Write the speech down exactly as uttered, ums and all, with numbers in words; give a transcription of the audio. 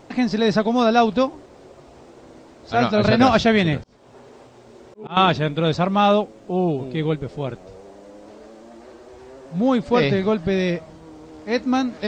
La gente se le desacomoda el auto. Salta ah, no, el Renault, allá viene. Ah, ya entró desarmado. Uh, qué golpe fuerte. Muy fuerte eh. el golpe de Edman.